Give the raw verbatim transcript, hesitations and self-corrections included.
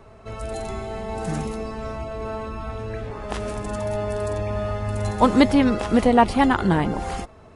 Und mit dem, mit der Laterne, nein, okay.